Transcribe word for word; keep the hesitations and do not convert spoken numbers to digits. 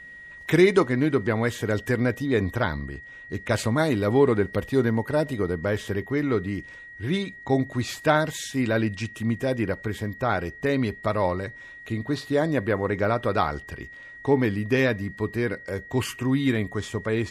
Credo che noi dobbiamo essere alternativi a entrambi e casomai il lavoro del Partito Democratico debba essere quello di riconquistarsi la legittimità di rappresentare temi e parole che in questi anni abbiamo regalato ad altri, come l'idea di poter eh, costruire in questo Paese